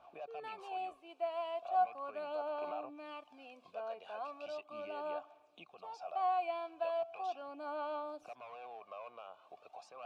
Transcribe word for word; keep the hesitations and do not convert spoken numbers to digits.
We are coming for you. I'm not going back to Naro. Nataka nihakikishe hii area iko na usalama. Kama wewe unaona umekosewa